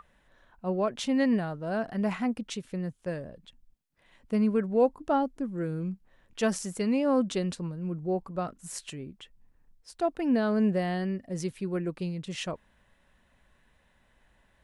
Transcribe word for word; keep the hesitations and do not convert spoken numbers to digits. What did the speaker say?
a watch in another, and a handkerchief in a third. Then he would walk about the room, just as any old gentleman would walk about the street, stopping now and then as if he were looking into shop.